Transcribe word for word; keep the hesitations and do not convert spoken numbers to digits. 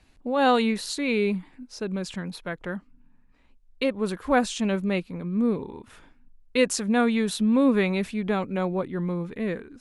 "Well, you see," said Mister Inspector, "it was a question of making a move. It's of no use moving if you don't know what your move is."